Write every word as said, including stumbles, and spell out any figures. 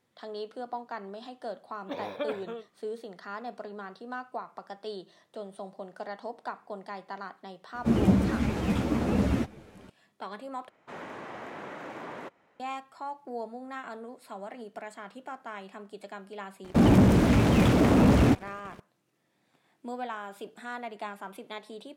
ทั้งนี้เพื่อป้องกันไม่ให้เกิดความแตกตื่น ซื้อสินค้าในปริมาณที่มากกว่าปกติจนส่งผลกระทบกับกลไกตลาดในภาพรวมค่ะต่อกันที่ม็อบแยกคอกวัวมุ่งหน้าอนุสาวรีย์ประชาธิปไตยทำกิจกรรมกีฬาสีราชเมื่อเวลา สิบห้านาฬิกาสามสิบนาทีที่